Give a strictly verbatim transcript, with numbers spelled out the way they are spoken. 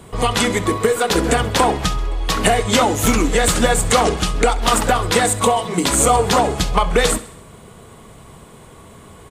I'll give you the bass and the tempo. Hey yo, Zulu, yes, let's go. Black man's down, yes, call me Zorro. My bless.